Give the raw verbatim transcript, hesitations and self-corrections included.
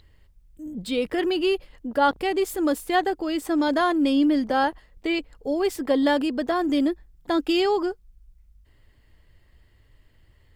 जेकर मिगी गाह्कै दी समस्या दा कोई समाधान नेईं मिलदा ऐ ते ओह् इस गल्ला गी बधांदे न तां केह् होग?